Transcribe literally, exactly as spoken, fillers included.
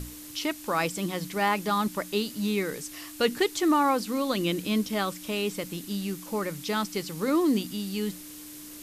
Chip pricing has dragged on for eight years, but could tomorrow's ruling in Intel's case at the E U Court of Justice ruin the E U's